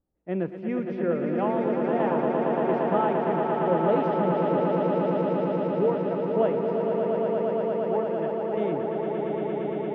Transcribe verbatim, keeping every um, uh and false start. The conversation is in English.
And the future and all of that is tied to relationships more than a place, more than a thing.